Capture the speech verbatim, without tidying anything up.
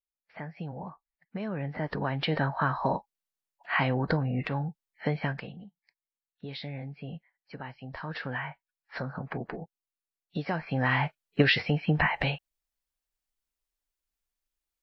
相信我，没有人在读完这段话后还无动于衷分享给你。夜深人静就把心掏出来缝缝补补，一觉醒来又是信心百倍。